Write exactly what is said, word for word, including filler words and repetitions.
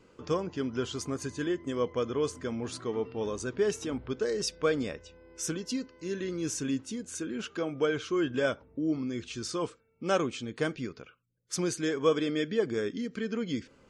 тонким для шестнадцатилетнего подростка мужского пола запястьем, пытаясь понять, слетит или не слетит слишком большой для умных часов наручный компьютер. В смысле, во время бега и при других